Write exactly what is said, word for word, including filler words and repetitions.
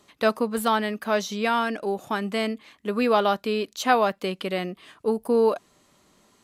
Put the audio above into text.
تاکو بزانن کاجیان و خواندن لوی ولاتی چوا تکرن و کو